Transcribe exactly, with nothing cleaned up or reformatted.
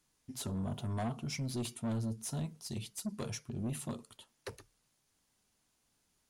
Die zur mathematischen Sichtweise zeigt sich zum Beispiel wie folgt.